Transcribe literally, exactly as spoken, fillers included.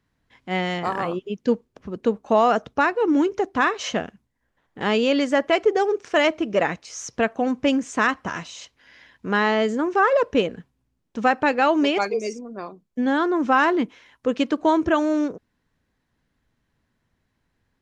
É, Aham. aí tu, tu, co- tu paga muita taxa. Aí eles até te dão um frete grátis para compensar a taxa. Mas não vale a pena. Tu vai pagar o Não mesmo. vale mesmo, não. Não, não vale. Porque tu compra um.